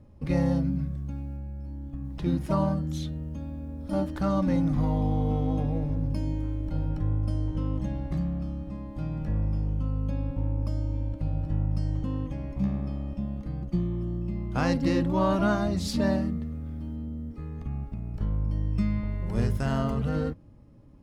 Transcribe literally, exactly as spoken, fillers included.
again to thoughts of coming home. I did what I said without a